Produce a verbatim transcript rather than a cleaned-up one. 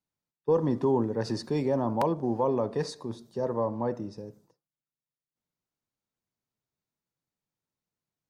Tormituul räsis kõige enam Albu valla keskust Järva-Madiset.